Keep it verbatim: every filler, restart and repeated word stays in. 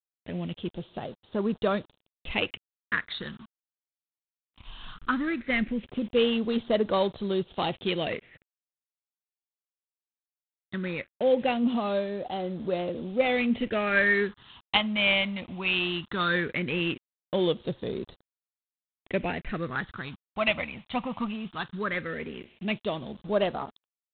They want to keep us safe. So we don't take action. Other examples could be we set a goal to lose five kilos. And we're all gung-ho and we're raring to go. And then we go and eat all of the food. Go buy a tub of ice cream, whatever it is. Chocolate cookies, like whatever it is. McDonald's, whatever.